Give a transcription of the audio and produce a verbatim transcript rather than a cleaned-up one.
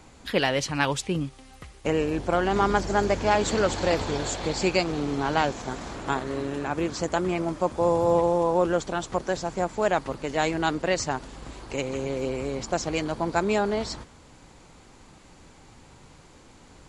Gela de San Agustín. El problema más grande que hay son los precios, que siguen al alza. Al abrirse también un poco los transportes hacia afuera, porque ya hay una empresa que está saliendo con camiones.